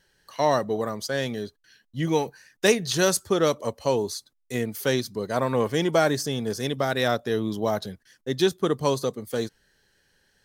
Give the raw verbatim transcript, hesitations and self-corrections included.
hard. But what I'm saying is, you gon' they just put up a post in Facebook. I don't know if anybody's seen this. Anybody out there who's watching? They just put a post up in Facebook.